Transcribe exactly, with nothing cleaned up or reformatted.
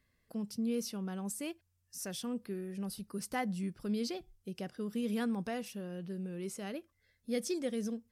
continuer sur ma lancée, sachant que je n'en suis qu'au stade du premier jet, et qu'a priori rien ne m'empêche de me laisser aller. Y a-t-il des raisons